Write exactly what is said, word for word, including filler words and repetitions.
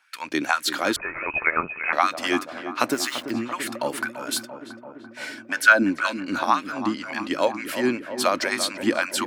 und den Herz-Kreislauf-Apparat hielt, hatte sich in Luft aufgelöst. Mit seinen blonden Haaren, die ihm in die Augen fielen, sah Jason wie ein